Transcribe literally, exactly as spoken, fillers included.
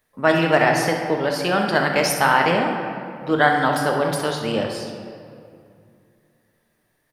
Va alliberar set poblacions en aquesta àrea durant els següents dos dies.